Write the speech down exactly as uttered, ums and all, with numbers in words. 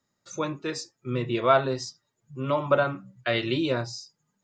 fuentes medievales nombran a Elías